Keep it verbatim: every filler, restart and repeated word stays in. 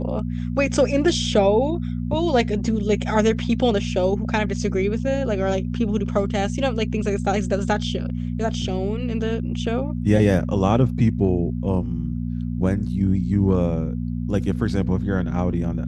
people. Wait, so in the show, oh, like, do like are there people in the show who kind of disagree with it, like, or like people who do protests, you know, like things like that? Is that is that show is that shown in the show? Yeah, yeah. A lot of people, um, when you you uh, like, if for example, if you're an Audi on the